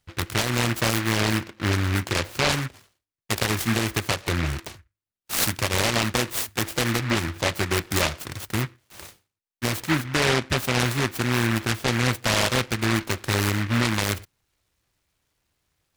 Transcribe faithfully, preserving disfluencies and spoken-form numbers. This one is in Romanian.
Pe Kleinanzeigen un microfon pe care îți dorește foarte mult și care era la un preț extrem de bun față de piață, știi? Mi-a spus de personajețe, nu, microfonul ăsta repede, uite că e mult mai